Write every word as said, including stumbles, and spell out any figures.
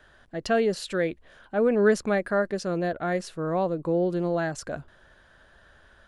I tell you straight, I wouldn't risk my carcass on that ice for all the gold in Alaska."